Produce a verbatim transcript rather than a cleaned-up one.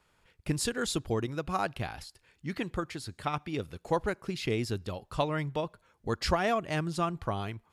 Consider supporting the podcast. You can purchase a copy of the Corporate Clichés Adult Coloring Book or try out Amazon Prime